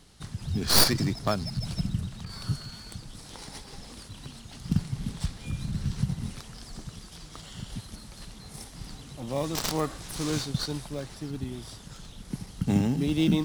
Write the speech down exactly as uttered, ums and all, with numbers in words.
You see the fun. Of all the four pillars of sinful activities, mm-hmm. meat eating